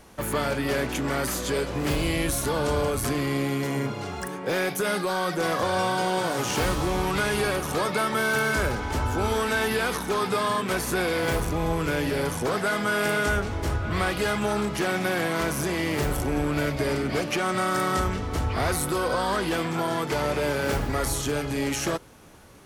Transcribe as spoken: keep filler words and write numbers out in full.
نفر یک مسجد میسازیم. اعتقاد عاشقونه خودمه، خونه خدا مثل خونه خودمه. مگه ممکنه از این خونه دل بکنم؟ از دعای مادر مسجدی شد